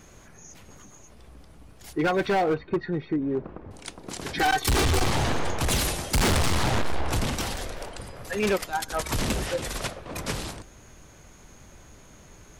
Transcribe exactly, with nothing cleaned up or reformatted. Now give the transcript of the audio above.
You gotta watch out, this kid's gonna shoot you. The trash people. I need a backup.